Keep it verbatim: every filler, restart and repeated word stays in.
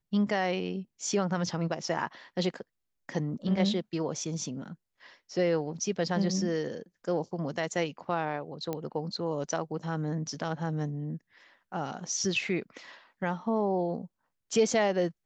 应该希望他们长命百岁啊，但是可肯应该是嗯比我先行了，所以我基本上就嗯是跟我父母待在一块儿，我做我的工作，照顾他们，直到他们呃逝去，然后接下来的